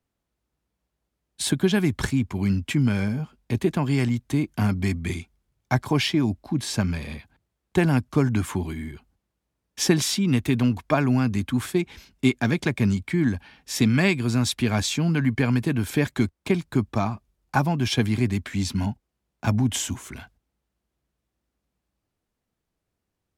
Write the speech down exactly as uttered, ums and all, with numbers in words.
Ce que j'avais pris pour une tumeur était en réalité un bébé, accroché au cou de sa mère, tel un col de fourrure. Celle-ci n'était donc pas loin d'étouffer, et avec la canicule, ses maigres inspirations ne lui permettaient de faire que quelques pas avant de chavirer d'épuisement, à bout de souffle.